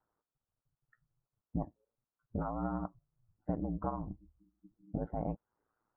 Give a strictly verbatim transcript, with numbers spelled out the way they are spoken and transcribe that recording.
เนี่ยเราก็เซตมุมกล้องโดยใช้